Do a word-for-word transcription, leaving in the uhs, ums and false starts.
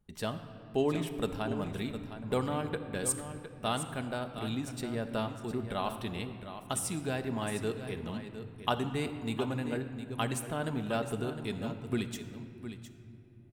Polish പ്രധാനമന്ത്രി Donald Tusk താൻ കണ്ട റിലീസ് ചെയ്യാത്ത ഒരു ഡ്രാഫ്റ്റിനെ അസ്വീകാര്യമായത് എന്നും അതിന്റെ നിഗമനങ്ങൾ അടിസ്ഥാനമില്ലാത്തത് എന്നും വിളിച്ചു.